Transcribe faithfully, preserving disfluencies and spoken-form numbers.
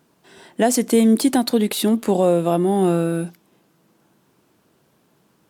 Là, c'était une petite introduction pour euh, vraiment euh,